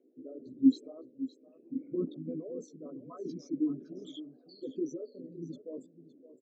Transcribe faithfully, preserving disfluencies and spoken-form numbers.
do Estado, quanto menor a cidade, mais receber o imposto, para que exatamente eles possam